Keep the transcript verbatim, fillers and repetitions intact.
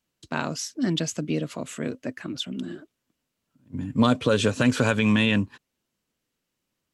spouse, and just the beautiful fruit that comes from that. My pleasure. Thanks for having me. And